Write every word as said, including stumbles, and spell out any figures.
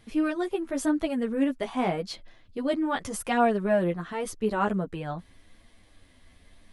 If you were looking for something in the root of the hedge, you wouldn't want to scour the road in a high-speed automobile.